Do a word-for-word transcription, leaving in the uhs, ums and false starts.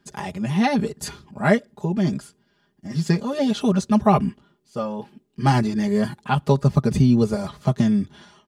So I can have it, right? Cool beans. And she said, oh yeah, sure, that's no problem. So mind you, nigga, I thought the fucking tea was a fucking